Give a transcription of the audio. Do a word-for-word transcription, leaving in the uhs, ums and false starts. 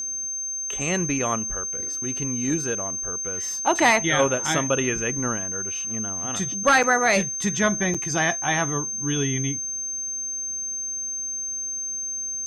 can be on purpose. We can use it on purpose. Okay. To show yeah, that somebody I, is ignorant or to, you know, I don't to, know. Right, right, right. To, to jump in, because I, I have a really unique